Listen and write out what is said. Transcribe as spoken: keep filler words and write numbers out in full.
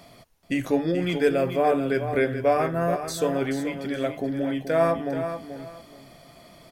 I comuni della Valle Brembana sono riuniti nella Comunità Mon-